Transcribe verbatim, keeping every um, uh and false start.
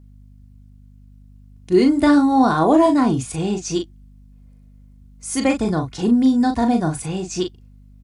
分断を煽らない政治。すべての県民のための政治。